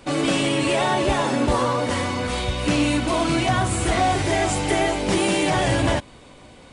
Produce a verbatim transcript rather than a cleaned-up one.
Dile al amor y voy a hacer de este día el mejor.